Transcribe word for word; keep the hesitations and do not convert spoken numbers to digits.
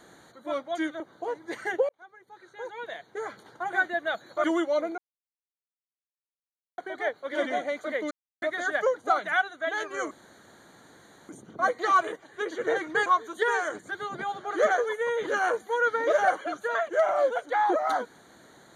One, one, two, what? How many fucking stairs are there? Yeah, I don't goddamn know. Do we want to know? Okay, okay, okay. They hang some okay. food. Their food signs. Out of the venue. I got it. They should hang men off the stairs. Yes, that'll be all the motivation yes. we need. Yes, motivation. Yes. Yes. Let's go.